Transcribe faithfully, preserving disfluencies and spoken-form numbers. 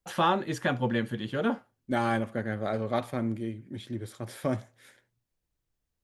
Fahren ist kein Problem für dich, oder? Nein, auf gar keinen Fall. Also Radfahren, gehe ich ich liebe es Radfahren.